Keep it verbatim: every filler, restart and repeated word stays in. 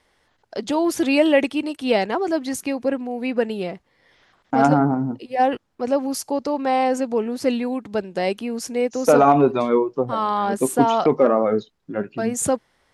जो उस रियल लड़की ने किया है ना, मतलब जिसके ऊपर मूवी बनी है। हाँ मतलब हाँ हाँ हाँ। यार, मतलब उसको तो मैं ऐसे बोलूं, सल्यूट बनता है कि उसने तो सब सलाम देता कुछ। हूँ, वो तो है, हाँ, वो तो सा कुछ तो करा हुआ है उस लड़की ने। भाई सब